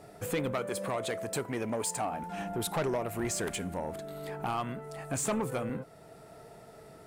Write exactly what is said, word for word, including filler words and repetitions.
The thing about this project that took me the most time, there was quite a lot of research involved. Um, and some of them